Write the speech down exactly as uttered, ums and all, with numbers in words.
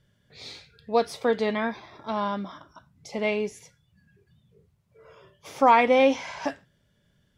What's for dinner? Um, today's Friday.